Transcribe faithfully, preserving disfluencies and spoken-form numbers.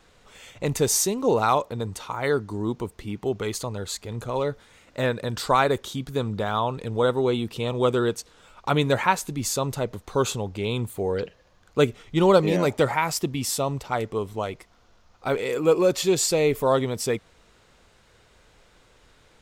And to single out an entire group of people based on their skin color and, and try to keep them down in whatever way you can, whether it's, I mean, there has to be some type of personal gain for it. Like, you know what I mean? Yeah. Like, there has to be some type of, like, I, let, let's just say, for argument's sake,